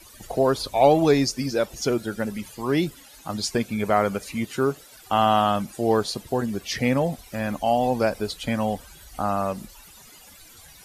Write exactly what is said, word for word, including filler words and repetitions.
Of course, always these episodes are going to be free. I'm just thinking about in the future um, for supporting the channel and all that this channel um,